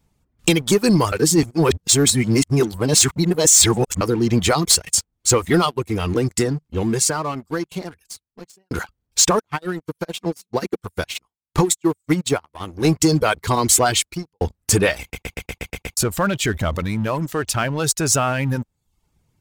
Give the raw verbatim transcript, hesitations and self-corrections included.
In a given month, this is several other leading job sites. So if you're not looking on LinkedIn, you'll miss out on great candidates like Sandra. Start hiring professionals like a professional. Post your free job on linkedin.com slash people today. It's a furniture company known for timeless design and